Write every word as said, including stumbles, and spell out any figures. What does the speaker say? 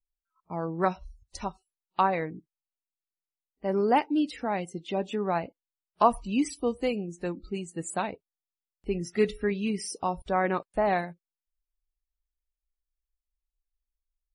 are rough, tough iron. Then let me try to judge aright. Oft useful things don't please the sight. Things good for use oft are not fair.